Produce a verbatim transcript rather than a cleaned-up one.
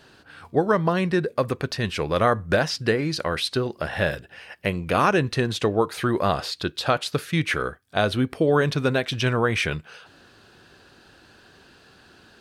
We're reminded of the potential that our best days are still ahead, and God intends to work through us to touch the future as we pour into the next generation